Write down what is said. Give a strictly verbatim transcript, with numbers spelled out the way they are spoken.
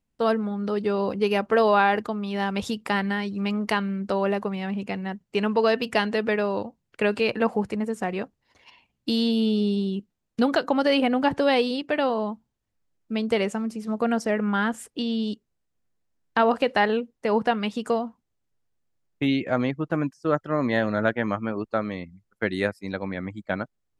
todo el mundo. Yo llegué a probar comida mexicana y me encantó la comida mexicana. Tiene un poco de picante, pero creo que lo justo y necesario. Y nunca, como te dije, nunca estuve ahí, pero me interesa muchísimo conocer más. ¿Y a vos qué tal? ¿Te gusta México? Y a mí justamente su gastronomía es una de las que más me gusta, me prefería así la comida mexicana.